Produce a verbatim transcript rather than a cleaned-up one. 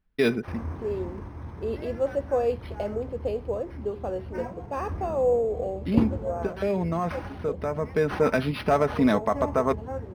Assim. Sim. E, e você foi, é muito tempo antes do falecimento do Papa ou... ou então, nossa, eu tava pensando, a gente tava assim, né, o Papa tava